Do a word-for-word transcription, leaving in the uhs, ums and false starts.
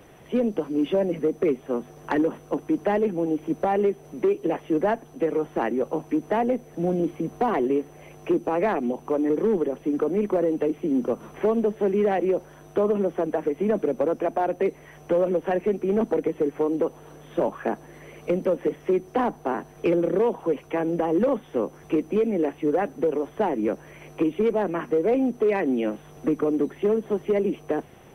cientos millones de pesos a los hospitales municipales de la ciudad de Rosario, hospitales municipales que pagamos con el rubro cinco mil cuarenta y cinco, Fondo Solidario, todos los santafesinos, pero por otra parte todos los argentinos, porque es el Fondo Soja. Entonces se tapa el rojo escandaloso que tiene la ciudad de Rosario, que lleva más de veinte años de conducción socialista,